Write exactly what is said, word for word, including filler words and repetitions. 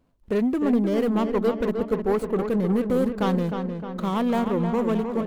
ரெண்டு மணி நேரமா புகைப்படத்துக்கு போஸ் கொடுக்க நின்னுட்டே இருக்கானே, கால்லாம் ரொம்ப வலிக்கும்.